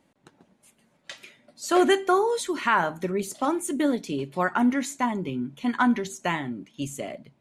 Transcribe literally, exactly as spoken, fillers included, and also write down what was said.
So that those who have the responsibility for understanding can understand, he said.